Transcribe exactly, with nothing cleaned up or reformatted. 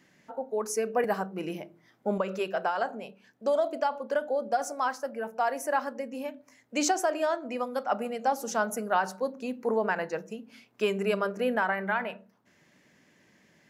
को कोर्ट से बड़ी राहत मिली है। मुंबई की एक अदालत ने दोनों पिता पुत्र को दस मार्च तक गिरफ्तारी से राहत दे दी है। दिशा सलियान दिवंगत अभिनेता सुशांत सिंह राजपूत की पूर्व मैनेजर थी। केंद्रीय मंत्री नारायण राणे